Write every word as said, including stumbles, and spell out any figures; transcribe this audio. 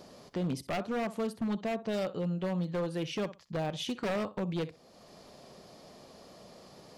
Temis patru a fost mutată în două mii douăzeci și opt, dar și că obiect